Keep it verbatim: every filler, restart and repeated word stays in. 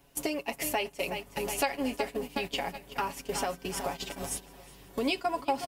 Exciting and certainly different future, ask yourself these questions. When you come across